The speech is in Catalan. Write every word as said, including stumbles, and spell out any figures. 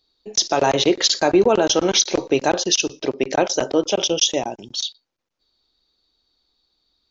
És pelàgics que viu a les zones tropicals i subtropicals de tots els oceans.